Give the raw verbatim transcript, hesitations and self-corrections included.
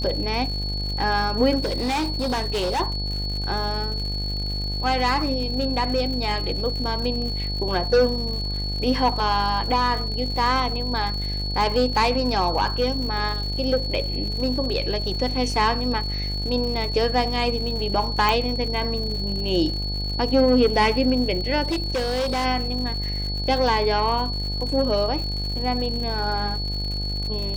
tuần nét uh, Bùin tuần nét như bạn kể đó. uh, Ngoài ra thì mình đam mê âm nhạc đến mức mà mình cũng đã từng đi học uh, đàn guitar, nhưng mà tại vì tay mình nhỏ quá kia mà cái lực đánh mình không biết là kỹ thuật hay sao, nhưng mà mình uh, chơi vài ngày thì mình bị bong tay nên thành ra mình nghỉ. Mặc dù hiện tại thì mình vẫn rất là thích chơi đàn, nhưng mà chắc là do không phù hợp ấy, nên là mình uh,